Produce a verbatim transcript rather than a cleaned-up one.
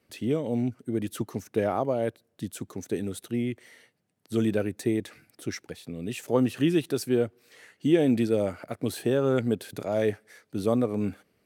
hier, um über die Zukunft der Arbeit, die Zukunft der Industrie, Solidarität zu sprechen. Und ich freue mich riesig, dass wir hier in dieser Atmosphäre mit drei besonderen